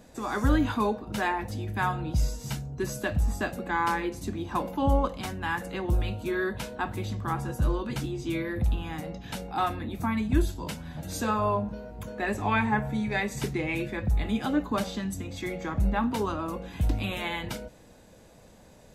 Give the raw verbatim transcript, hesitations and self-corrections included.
So I really hope that you found me the step-to-step guides to be helpful, and that it will make your application process a little bit easier, and um, you find it useful. So that is all I have for you guys today. If you have any other questions, make sure you drop them down below, and